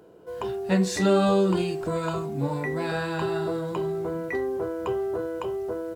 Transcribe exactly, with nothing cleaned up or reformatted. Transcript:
and slowly grow more round.